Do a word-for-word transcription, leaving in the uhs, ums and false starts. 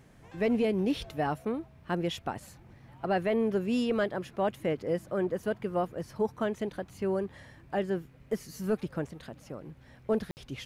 Wenn wir nicht werfen, haben wir Spaß. Aber wenn so wie jemand am Sportfeld ist und es wird geworfen, ist Hochkonzentration, also es ist wirklich Konzentration und richtig